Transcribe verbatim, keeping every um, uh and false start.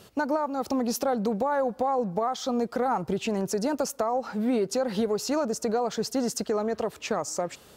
На главную автомагистраль Дубая упал башенный кран. Причиной инцидента стал ветер. Его сила достигала шестидесяти километров в час.